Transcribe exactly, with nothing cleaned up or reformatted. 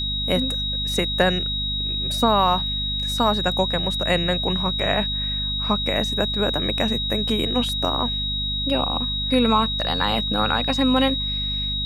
Että sitten saa, saa sitä kokemusta ennen kuin hakee, hakee sitä työtä, mikä sitten kiinnostaa. Joo, kyllä mä ajattelen näin, että ne on aika semmoinen